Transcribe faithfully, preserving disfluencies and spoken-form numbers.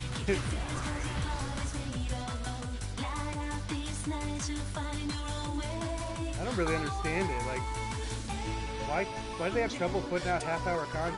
I don't really understand it. Like, why why do they have trouble putting out half-hour content?